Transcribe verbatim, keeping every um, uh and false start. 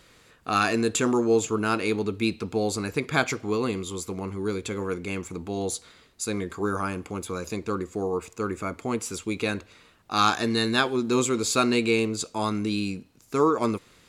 Uh, and the Timberwolves were not able to beat the Bulls. And I think Patrick Williams was the one who really took over the game for the Bulls, setting a career high in points with, I think, thirty-four or thirty-five points this weekend. Uh, and then that was those were the Sunday games. On the third, on the